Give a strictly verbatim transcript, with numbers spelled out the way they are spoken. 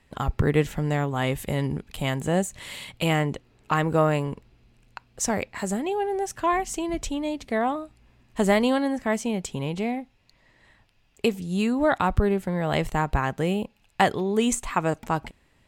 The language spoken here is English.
uprooted from their life in Kansas. And I'm going, sorry, has anyone in this car seen a teenage girl? Has anyone in this car seen a teenager? If you were uprooted from your life that badly, at least have a fuck